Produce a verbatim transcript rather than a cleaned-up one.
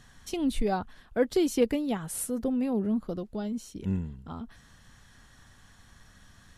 兴趣啊，而这些跟雅思都没有任何的关系。嗯啊。